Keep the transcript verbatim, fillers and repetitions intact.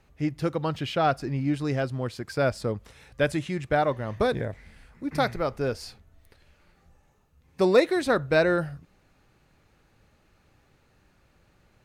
He took a bunch of shots, and he usually has more success. So that's a huge battleground. But yeah. we've talked about this. The Lakers are better